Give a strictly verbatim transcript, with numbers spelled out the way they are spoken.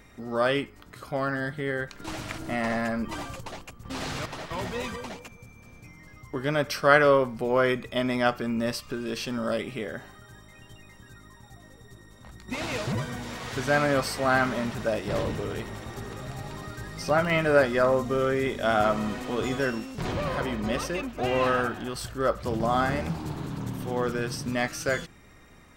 right corner here, and we're gonna try to avoid ending up in this position right here, because then he'll slam into that yellow buoy. Slamming into that yellow buoy um, will either have you miss it, or you'll screw up the line for this next section.